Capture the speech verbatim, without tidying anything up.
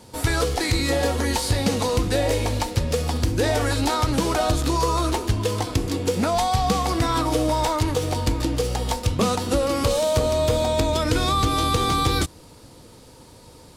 Filthy every single day. There is none who does good. No, not one. But the Lord looks.